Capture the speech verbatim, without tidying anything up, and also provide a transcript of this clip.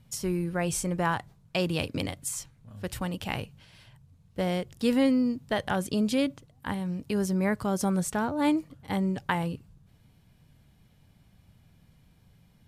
to race in about eighty-eight minutes wow. for twenty K. But given that I was injured, um, it was a miracle I was on the start line, and I